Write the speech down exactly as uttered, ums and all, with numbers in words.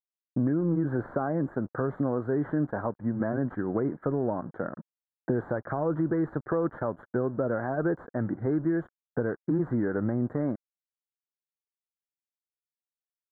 Noom uses science and personalization to help you manage your weight for the long term. Their psychology-based approach helps build better habits and behaviors that are easier to maintain.